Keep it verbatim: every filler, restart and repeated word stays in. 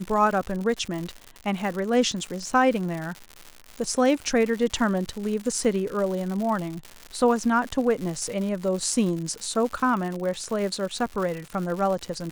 brought up in Richmond and had relations residing there, the slave trader determined to leave the city early in the morning, so as not to witness any of those scenes so common where slaves are separated from their relatives and